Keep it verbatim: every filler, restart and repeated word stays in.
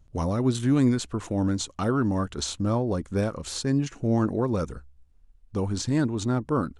While I was viewing this performance, I remarked a smell like that of singed horn or leather, though his hand was not burnt.